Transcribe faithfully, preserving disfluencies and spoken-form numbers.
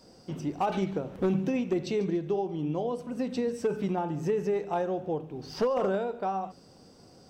Adică întâi decembrie două mii nouăsprezece să finalizeze aeroportul, fără ca